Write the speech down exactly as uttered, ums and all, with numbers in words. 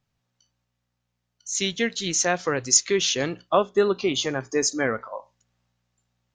See Georgesa for a discussion of the location of this miracle.